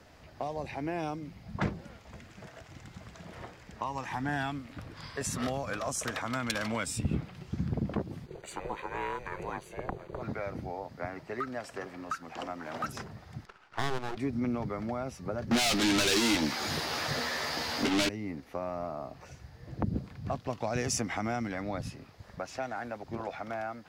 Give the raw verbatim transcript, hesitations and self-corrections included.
هذا الحمام هذا الحمام اسمه الأصلي الحمام العمواسي، اسمه حمام عمواسي، الكل بيعرفوه، يعني كثير ناس تعرف انه اسمه الحمام العمواسي. هذا موجود منه بعمواس بلدنا بالملايين بالملايين، ف اطلقوا عليه اسم حمام العمواسي، بس هنا عندنا بيقولوا له حمام